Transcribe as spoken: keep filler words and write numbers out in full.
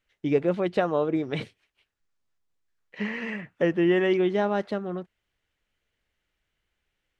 Y que, ¿qué fue, chamo? Abrime. Entonces yo le digo, ya va, chamo, no